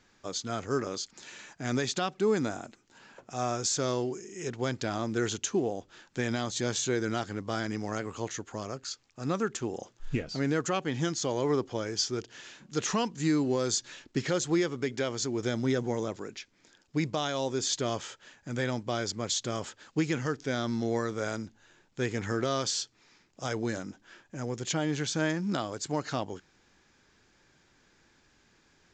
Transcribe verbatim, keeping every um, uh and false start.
us, not hurt us. And they stopped doing that. Uh, so it went down. There's a tool. They announced yesterday they're not going to buy any more agricultural products. Another tool. Yes. I mean, they're dropping hints all over the place that the Trump view was because we have a big deficit with them, we have more leverage. We buy all this stuff and they don't buy as much stuff. We can hurt them more than they can hurt us. I win. And what the Chinese are saying, no, it's more complicated.